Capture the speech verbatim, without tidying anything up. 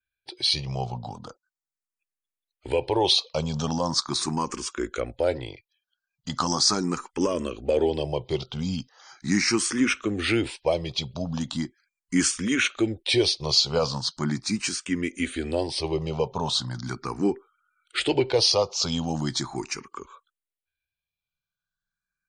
седьмого года. Вопрос о нидерландско-суматрской кампании и колоссальных планах барона Мапертвуи еще слишком жив в памяти публики и слишком тесно связан с политическими и финансовыми вопросами для того, чтобы касаться его в этих очерках.